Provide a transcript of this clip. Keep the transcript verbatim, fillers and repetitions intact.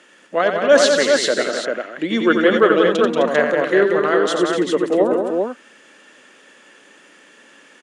Why, bless me, said I. Do you remember, Linton, what happened here when I was with you before?